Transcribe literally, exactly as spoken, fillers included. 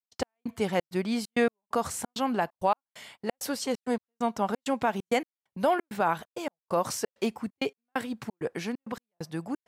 Thérèse de Lisieux ou encore Saint-Jean-de-la-Croix. L'association est présente en région parisienne, dans le Var et en Corse. Écoutez Marie-Poule Genebrias de Goutte